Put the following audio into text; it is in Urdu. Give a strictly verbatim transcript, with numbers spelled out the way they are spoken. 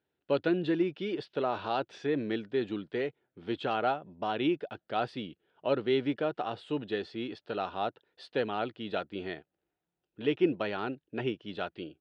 پتنجلی کی اصطلاحات سے ملتے جلتے وچارا باریک عکاسی اور ویویکا تعصب جیسی اصطلاحات استعمال کی جاتی ہیں، لیکن بیان نہیں کی جاتیں۔